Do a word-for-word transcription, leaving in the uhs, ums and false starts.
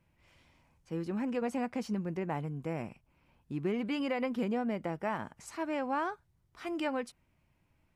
자, 요즘 환경을 생각하시는 분들 많은데 이 웰빙이라는 개념에다가 사회와 환경을